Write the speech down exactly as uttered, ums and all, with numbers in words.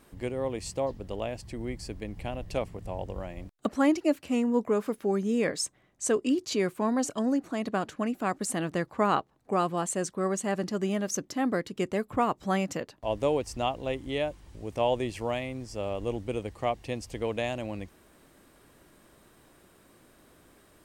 Good early start, but the last two weeks have been kind of tough with all the rain. A planting of cane will grow for four years, so each year farmers only plant about twenty-five percent of their crop. Gravois says growers have until the end of September to get their crop planted. Although it's not late yet, with all these rains, a little bit of the crop tends to go down, and when the